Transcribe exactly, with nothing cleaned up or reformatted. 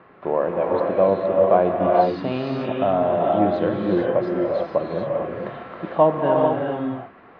Score that was developed by the same uh, user who requested this plugin. We called them